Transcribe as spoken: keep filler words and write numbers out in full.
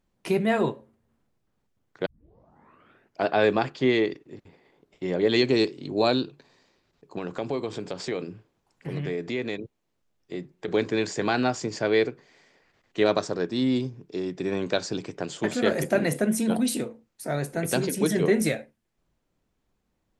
¿Qué me hago? Claro. A- Además que eh, había leído que igual, como en los campos de concentración, cuando te Ujú. detienen, eh, te pueden tener semanas sin saber qué va a pasar de ti, eh, te tienen en cárceles que están Ah, claro, sucias, que están, tienen... están sin juicio, o sea, están Están sin, sin sin juicio. sentencia.